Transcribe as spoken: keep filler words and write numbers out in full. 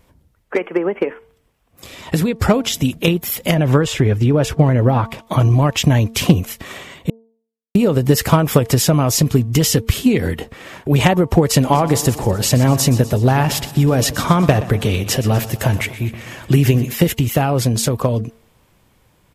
Great to be with you. As we approach the eighth anniversary of the U S war in Iraq on March nineteenth, feel that this conflict has somehow simply disappeared. We had reports in August, of course, announcing that the last U S combat brigades had left the country, leaving fifty thousand so-called